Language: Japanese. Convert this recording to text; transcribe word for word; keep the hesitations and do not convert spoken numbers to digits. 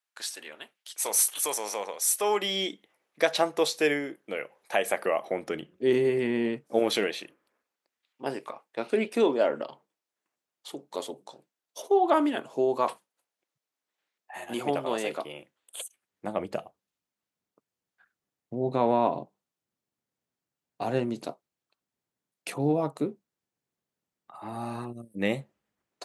クしてるよね。そうそうそうそうそう、ストーリーがちゃんとしてるのよ、対策は。本当にえー面白いし。マジか、逆に興味あるな。そっかそっか。邦画見ないの？邦画、日本の映画なんか見た？邦画はあれ見た、凶悪。あーね、